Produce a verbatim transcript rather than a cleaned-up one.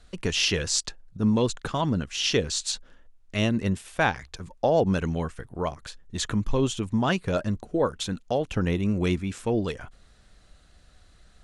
Mica schist, the most common of schists, and in fact of all metamorphic rocks, is composed of mica and quartz in alternating wavy folia.